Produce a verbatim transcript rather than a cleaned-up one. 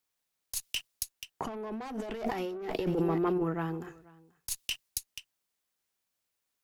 Kong'o madhore ahinya e boma ma Murang'a.